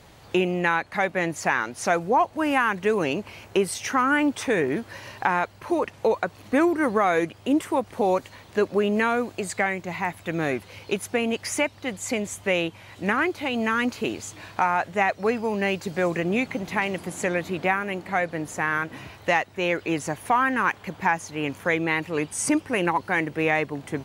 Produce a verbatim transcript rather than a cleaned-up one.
in uh, Cockburn Sound. So what we are doing is trying to uh, put or uh, build a road into a port that we know is going to have to move. It's been accepted since the nineteen nineties uh, that we will need to build a new container facility down in Cockburn Sound, that there is a finite capacity in Fremantle. It's simply not going to be able to